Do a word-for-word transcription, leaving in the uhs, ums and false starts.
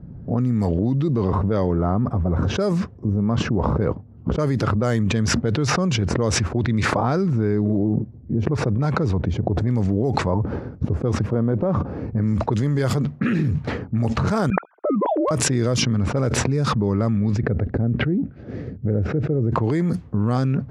עוני מרוד ברחבי העולם, אבל עכשיו זה משהו אחר. עכשיו היא התאחדה עם ג'יימס פטרסון, שאצלו הספרות היא מפעל, זה, הוא, יש לו סדנה כזאת שכותבים עבורו כבר, סופר ספרי מתח, הם כותבים ביחד מותחן, הצעירה שמנסה להצליח בעולם מוזיקת הקאנטרי, ולספר הזה קוראים Run